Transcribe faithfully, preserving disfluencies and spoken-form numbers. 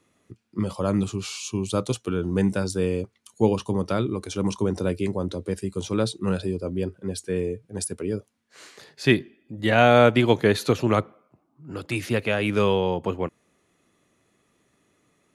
mejorando sus, sus datos, pero en ventas de juegos como tal, lo que solemos comentar aquí en cuanto a P C y consolas, no les ha ido tan bien en este, en este periodo. Sí, ya digo que esto es una noticia que ha ido, pues bueno,